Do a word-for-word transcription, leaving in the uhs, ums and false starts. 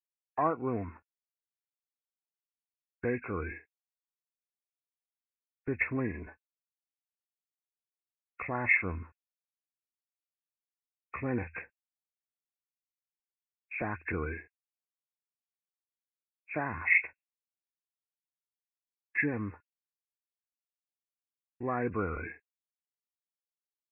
art room, bakery, between, classroom, clinic, factory, fast, gym, library,